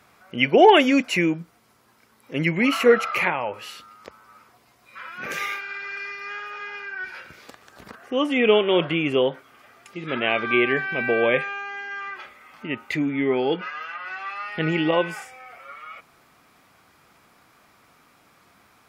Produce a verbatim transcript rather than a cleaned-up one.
You go on YouTube and you research cows. For those of you who don't know Diesel, he's my navigator, my boy. He's a two-year-old, and he loves